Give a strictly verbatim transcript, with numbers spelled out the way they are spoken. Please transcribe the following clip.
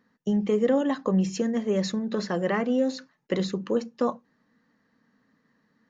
Integró las comisiones de Asuntos Agrarios, Presupuesto,